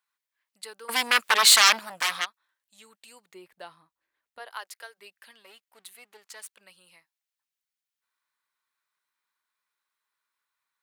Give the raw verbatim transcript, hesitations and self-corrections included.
ਜਦੋਂ ਵੀ ਮੈਂ ਪਰੇਸ਼ਾਨ ਹੁੰਦਾ ਹਾਂ ਯੂਟਿਊਬ ਦੇਖਦਾ ਹਾਂ ਪਰ ਅੱਜ ਕੱਲ੍ਹ ਦੇਖਣ ਲਈ ਕੁਝ ਵੀ ਦਿਲਚਸਪ ਨਹੀਂ ਹੈ।